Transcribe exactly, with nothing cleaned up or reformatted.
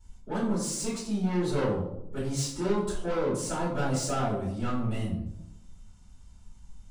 One was sixty years old, but he still toiled side by side with young men.